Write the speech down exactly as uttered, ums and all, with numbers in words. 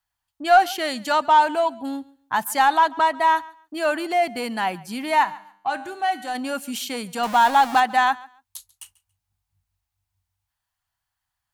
ni ó ṣe ìjọba ológun àti alágbádá ní orílẹ̀-èdè Nàìjíríà. Ọdún mẹ́jọ ni ó fi ṣe ìjọba alágbádá.